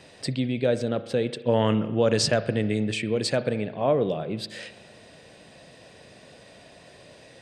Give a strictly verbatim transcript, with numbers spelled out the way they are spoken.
to give you guys an update on what is happening in the industry, what is happening in our lives.